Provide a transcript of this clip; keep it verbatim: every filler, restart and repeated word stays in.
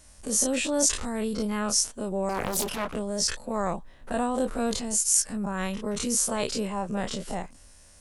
The Socialist Party denounced the war as a capitalist quarrel, but all the protests combined were too slight to have much effect.